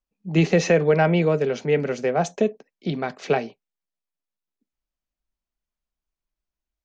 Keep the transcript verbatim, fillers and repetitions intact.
Dice ser buen amigo de los miembros de Busted y McFly.